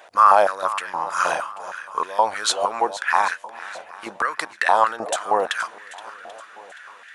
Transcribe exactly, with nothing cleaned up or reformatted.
Mile after mile, along his homeward path, he broke it down and tore it up.